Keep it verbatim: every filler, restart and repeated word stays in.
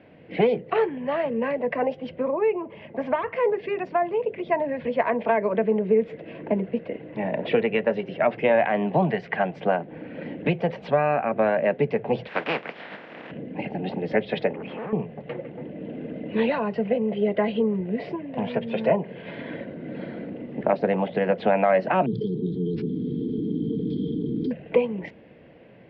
Faith. Oh nein, nein, da kann ich dich beruhigen. Das war kein Befehl, das war lediglich eine höfliche Anfrage oder, wenn du willst, eine Bitte. Ja, entschuldige, dass ich dich aufkläre. Ein Bundeskanzler bittet zwar, aber er bittet nicht vergeblich. Ja, da müssen wir selbstverständlich hin. Naja, also wenn wir dahin müssen... Dann... Selbstverständlich. Und außerdem musst du dir dazu ein neues Abendkleid machen. Du denkst...